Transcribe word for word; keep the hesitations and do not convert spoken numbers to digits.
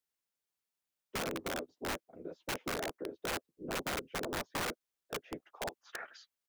During Web's life, and especially after his death, Nova Generosity achieved cult status.